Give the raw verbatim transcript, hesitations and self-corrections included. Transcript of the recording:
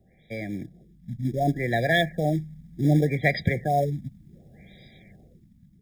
eh, amplio el abrazo, un hombre que se ha expresado